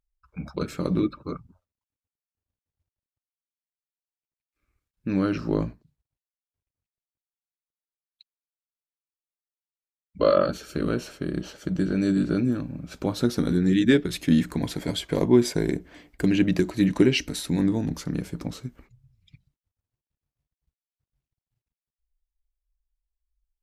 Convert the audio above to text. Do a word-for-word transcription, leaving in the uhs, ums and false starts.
On pourrait faire d'autres, quoi. Ouais, je vois. Bah, ça fait, ouais, ça fait, ça fait des années et des années, hein. C'est pour ça que ça m'a donné l'idée, parce qu'il commence à faire super beau, et ça, et comme j'habite à côté du collège, je passe souvent devant, donc ça m'y a fait penser.